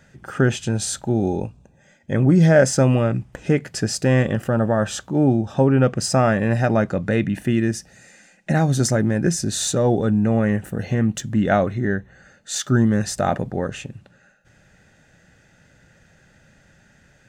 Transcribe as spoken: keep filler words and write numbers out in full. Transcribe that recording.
Christian school. And we had someone pick to stand in front of our school holding up a sign, and it had like a baby fetus. And I was just like, man, this is so annoying for him to be out here screaming, stop abortion.